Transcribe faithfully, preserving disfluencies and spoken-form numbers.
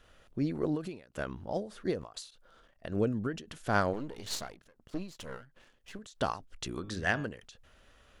We were looking at them, all three of us, and when Bridget found a sight that pleased her, she would stop to examine it.